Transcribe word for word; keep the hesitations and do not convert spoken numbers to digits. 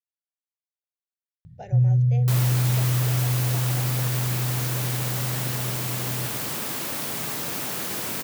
Però amb el temps...